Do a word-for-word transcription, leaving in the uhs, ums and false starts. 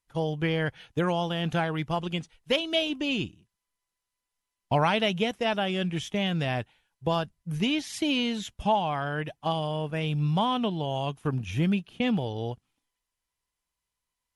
Colbert, they're all anti-Republicans. They may be. All right, I get that. I understand that. But this is part of a monologue from Jimmy Kimmel